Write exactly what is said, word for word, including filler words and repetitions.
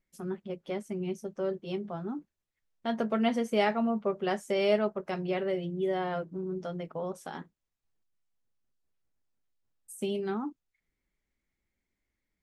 personas ya que hacen eso todo el tiempo, ¿no? Tanto por necesidad como por placer o por cambiar de vida, un montón de cosas. Sí, ¿no?